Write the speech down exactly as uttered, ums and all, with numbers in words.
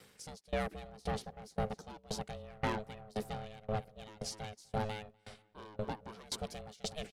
since the European was just released, the club was like a year old, it was affiliated with the United States swimming, um, but the high school team was just, if